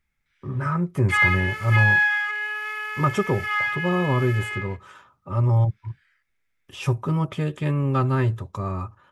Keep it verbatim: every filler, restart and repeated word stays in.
なんていうんですかね。あの、まあ、ちょっと言葉は悪いですけど、あの、食の経験がないとか、